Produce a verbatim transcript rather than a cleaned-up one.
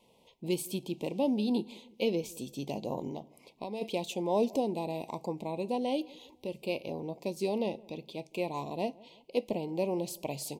vestiti per bambini e vestiti da donna. A me piace molto andare a comprare da lei perché è un'occasione per chiacchierare e prendere un espresso